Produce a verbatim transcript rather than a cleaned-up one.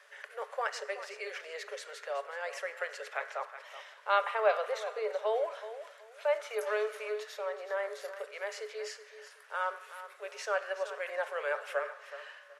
Not quite so big as it usually is, Christmas card. My A three printer's packed up. Um, however, this will be in the hall. Plenty of room for you to sign your names and put your messages. Um, we decided there wasn't really enough room out the front.